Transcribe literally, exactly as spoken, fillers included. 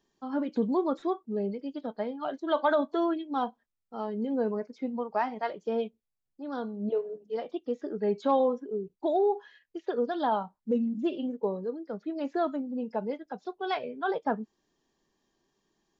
Ờ, hơi bị tụt mood một chút về những cái kỹ thuật đấy, gọi chung là có đầu tư nhưng mà ờ, những người mà người ta chuyên môn quá thì người ta lại chê. Nhưng mà nhiều người thì lại thích cái sự retro, sự cũ, cái sự rất là bình dị của giống như kiểu phim ngày xưa, mình mình cảm thấy cái cảm xúc nó lại nó lại cảm